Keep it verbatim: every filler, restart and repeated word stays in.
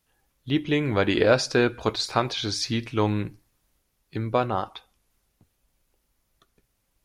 Liebling war die erste protestantische Siedlung im Banat.